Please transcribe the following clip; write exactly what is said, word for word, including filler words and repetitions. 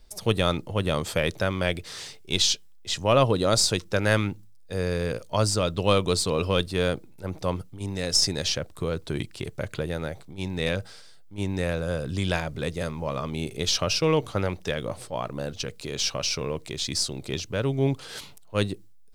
ezt hogyan, hogyan fejtem meg, és, és valahogy az, hogy te nem ö, azzal dolgozol, hogy ö, nem tudom, minél színesebb költői képek legyenek, minél, minél lilább legyen valami, és hasonlók, hanem tényleg a Farmer Jack és hasonlók, és iszunk és berugunk, hogy